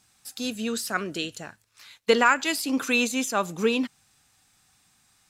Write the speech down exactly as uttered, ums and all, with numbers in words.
give you some data. The largest increases of greenhouse